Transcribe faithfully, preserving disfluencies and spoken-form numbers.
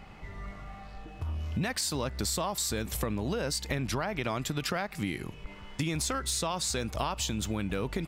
Next, select a soft synth from the list and drag it onto the track view. The Insert Soft Synth Options window contains